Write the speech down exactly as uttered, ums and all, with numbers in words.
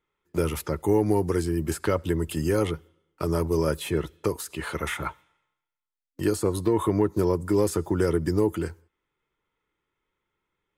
Даже в таком образе и без капли макияжа она была чертовски хороша. Я со вздохом отнял от глаз окуляры бинокля